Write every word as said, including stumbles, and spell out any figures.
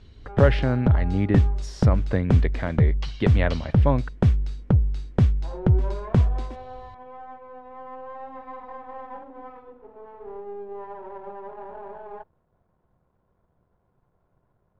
depression. I needed something to kind of get me out of my funk.